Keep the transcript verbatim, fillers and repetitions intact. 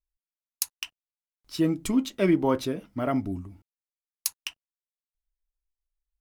Chieng' tuch ewi boche marambulu.